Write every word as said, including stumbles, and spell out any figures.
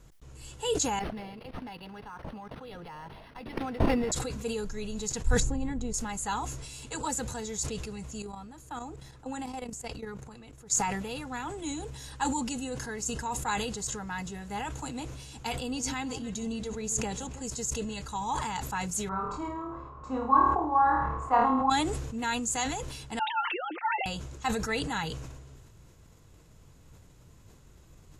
Hey Jasmine, it's Megan with Oxmoor Toyota. I just wanted to send this quick video greeting just to personally introduce myself. It was a pleasure speaking with you on the phone. I went ahead and set your appointment for Saturday around noon. I will give you a courtesy call Friday just to remind you of that appointment. At any time that you do need to reschedule, please just give me a call at five zero two, two one four, seven one nine seven. And have a great night.